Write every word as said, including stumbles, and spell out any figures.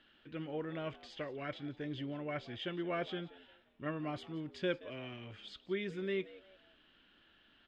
get them old enough to start watching the things you want to watch they shouldn't be watching. Remember my smooth tip of squeeze the knee.